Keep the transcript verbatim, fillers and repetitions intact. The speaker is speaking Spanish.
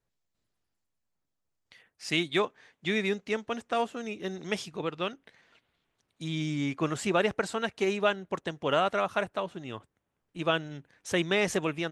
Sí, yo, yo viví un tiempo en Estados Unidos, en México, perdón, y conocí varias personas que iban por temporada a trabajar a Estados Unidos. Iban seis meses, volvían